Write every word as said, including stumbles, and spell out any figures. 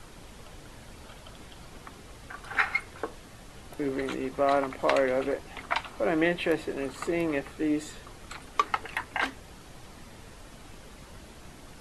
moving the bottom part of it. What I'm interested in is seeing if these